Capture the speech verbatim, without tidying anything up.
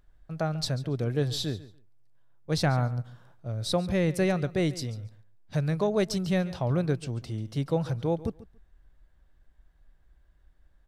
相当程度的认识。我想，呃，松佩这样的背景，很能够为今天讨论的主题提供很多不